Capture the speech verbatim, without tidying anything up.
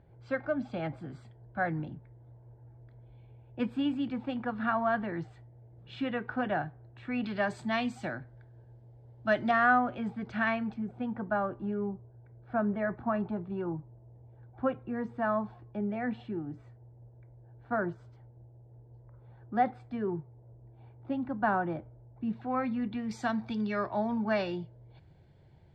circumstances, pardon me. It's easy to think of how others shoulda, coulda treated us nicer. But now is the time to think about you from their point of view. Put yourself in their shoes first. Let's do. Think about it before you do something your own way